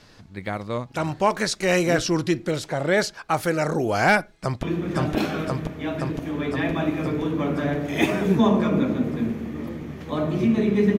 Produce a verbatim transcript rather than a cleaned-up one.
Ricardo... Tampoc és que hagi sortit pels carrers a fer la rua, eh? Tampoc, tampoc, tampoc, tampoc.